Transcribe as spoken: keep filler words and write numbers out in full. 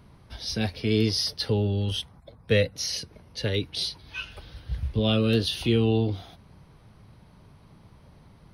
Sekis, tools, bits, tapes, blowers, fuel.